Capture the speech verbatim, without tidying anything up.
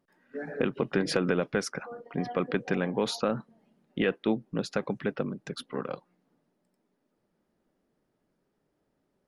El potencial de la pesca, principalmente langosta y atún, no está completamente explorado.